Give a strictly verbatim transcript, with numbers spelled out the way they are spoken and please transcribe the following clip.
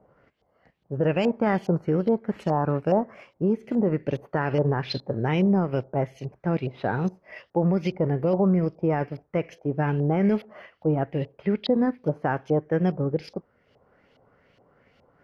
Здравейте, аз съм Силвия Кацарова и искам да ви представя нашата най-нова песен «Втори шанс» по музика на Гого Милтиадов, текст Иван Ненов, която е включена в класацията на българското